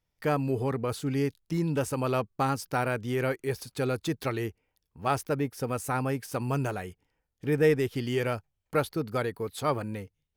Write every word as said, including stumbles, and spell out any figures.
का मोहर बसुले तिन दशमलव पाँच तारा दिएर यस चलचित्रले वास्तविक समसामयिक सम्बन्धलाई हृदयदेखि लिएर प्रस्तुत गरेको छ भन्ने